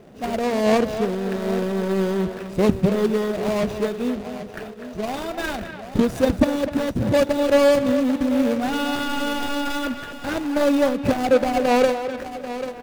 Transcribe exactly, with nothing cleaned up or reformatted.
قرار شد سفره عاشقی جانم تو صفاتت خدا رو میبینم اما یا کربلا رو